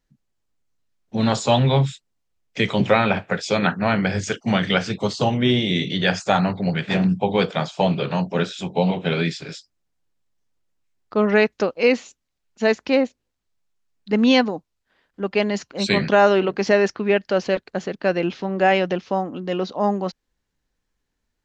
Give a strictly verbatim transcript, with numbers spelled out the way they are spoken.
unos hongos que controlan a las personas, ¿no? En vez de ser como el clásico zombie y, y ya está, ¿no? Como que tiene un poco de trasfondo, ¿no? Por eso supongo que lo dices. Correcto. Es, ¿sabes qué? Es de miedo lo que han es- Sí, encontrado y lo que se ha descubierto acer- acerca del fungi o del fon- de los hongos